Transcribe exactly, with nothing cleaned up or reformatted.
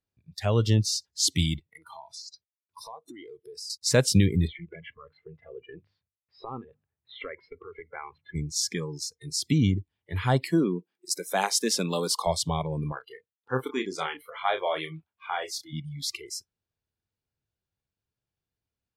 intelligence, speed, and cost. Claude three Opus sets new industry benchmarks for intelligence. Sonnet strikes the perfect balance between skills and speed, and Haiku is the fastest and lowest cost model in the market, perfectly designed for high volume, high speed use cases.